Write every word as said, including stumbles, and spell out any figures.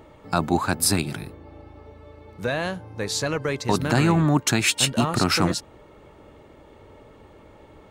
Abuhadzejry. Oddają mu cześć i proszą